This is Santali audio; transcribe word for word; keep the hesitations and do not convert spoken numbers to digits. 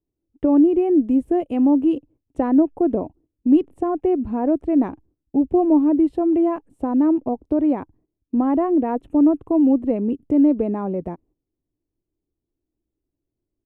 ᱴᱚᱱᱤ ᱨᱮᱱ ᱫᱤᱥᱟᱹ ᱮᱢᱚᱜᱤᱡ ᱪᱟᱱᱚᱠᱠᱚ ᱫᱚ ᱢᱤᱫ ᱥᱟᱣᱛᱮ ᱵᱷᱟᱨᱚᱛ ᱨᱮᱱᱟᱜ ᱩᱯᱚᱼᱢᱚᱦᱟᱫᱤᱥᱚᱢ ᱨᱮᱭᱟᱜ ᱥᱟᱱᱟᱢ ᱚᱠᱛᱚ ᱨᱮᱭᱟᱜ ᱢᱟᱨᱟᱝ ᱨᱟᱡᱽᱯᱚᱱᱚᱛ ᱠᱚ ᱢᱩᱫᱽᱨᱮ ᱢᱤᱫᱴᱮᱱᱮ ᱵᱮᱱᱟᱣ ᱞᱮᱫᱟ ᱾